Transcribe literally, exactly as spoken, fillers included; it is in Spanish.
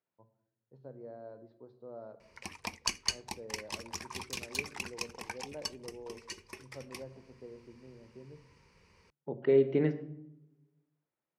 estaría dispuesto a, a, este, a discutir con alguien y luego entenderla y luego mi familia que se quede sin mí, ¿me entiendes? Ok, tienes